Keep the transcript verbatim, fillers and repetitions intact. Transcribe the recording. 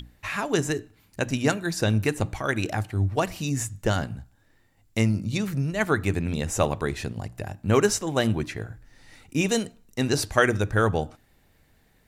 How is it that the younger son gets a party after what he's done? And you've never given me a celebration like that. Notice the language here. Even in this part of the parable,